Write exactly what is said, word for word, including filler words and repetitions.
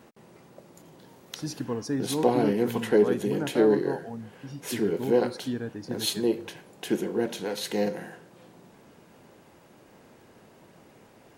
The spy infiltrated the interior through a vent and sneaked to the retina scanner.